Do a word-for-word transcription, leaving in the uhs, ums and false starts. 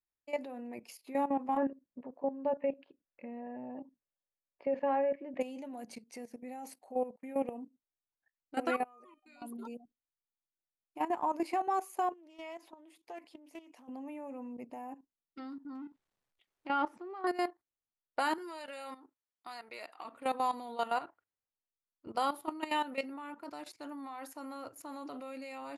dönmek istiyor ama ben bu konuda pek, eee, cesaretli değilim açıkçası. Biraz korkuyorum Neden oraya alışamam korkuyorsun? diye. Yani alışamazsam diye sonuçta kimseyi tanımıyorum bir de. Hı hı. Ya aslında hani ben varım hani bir akraban olarak. Daha sonra yani benim arkadaşlarım var. Sana sana da böyle yavaş